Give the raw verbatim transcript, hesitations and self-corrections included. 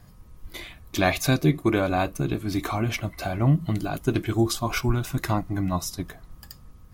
Gleichzeitig wurde er Leiter der physikalischen Abteilung und Leiter der Berufsfachschule für Krankengymnastik.